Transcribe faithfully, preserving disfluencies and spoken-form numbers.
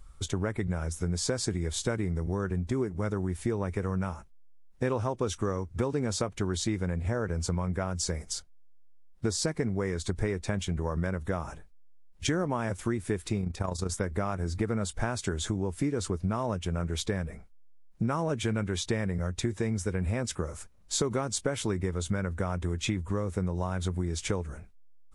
to recognize the necessity of studying the Word and do it whether we feel like it or not. It'll help us grow, building us up to receive an inheritance among God's saints. The second way is to pay attention to our men of God. Jeremiah three fifteen tells us that God has given us pastors who will feed us with knowledge and understanding. Knowledge and understanding are two things that enhance growth, so God specially gave us men of God to achieve growth in the lives of we as children.